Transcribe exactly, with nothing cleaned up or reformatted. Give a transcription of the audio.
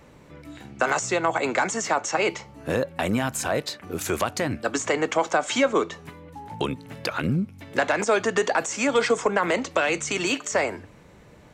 Dann hast du ja noch ein ganzes Jahr Zeit. Hä? Ein Jahr Zeit? Für was denn? Na, bis deine Tochter vier wird. Und dann? Na, dann sollte das erzieherische Fundament bereits gelegt sein.